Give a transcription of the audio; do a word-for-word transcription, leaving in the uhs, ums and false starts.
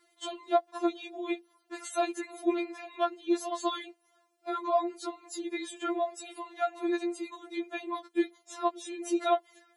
中入區議會，歷世政府聆聽民意所需。香港從此地說將往自同人類嘅政治觀點被剝奪，參選資格。